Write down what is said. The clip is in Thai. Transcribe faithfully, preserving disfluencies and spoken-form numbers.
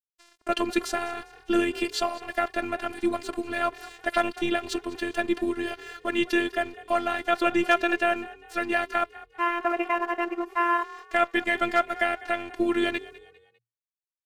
ประถมศึกษาเลยเขตสองนะครับท่านมาทำที่วังสะพุงแล้วแต่ครั้งที่หลังสุดผมเจอท่านที่ภูเรือวันนี้เจอกันออนไลน์ครับสวัสดีครับท่านอาจารย์สัญญาครับสวัสดีครับอาจารย์พิมุตตาครับเป็นไงบ้างครับอากาศทางภูเรือนี่